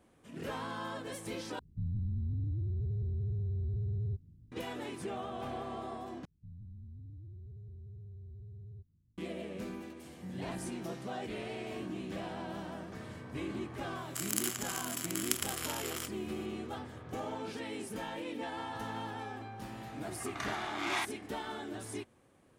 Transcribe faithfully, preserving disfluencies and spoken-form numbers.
Радость и шла найдем для всего творения. Велика, велика, велика твоя сила, Боже Израиля. Навсегда, навсегда, навсегда.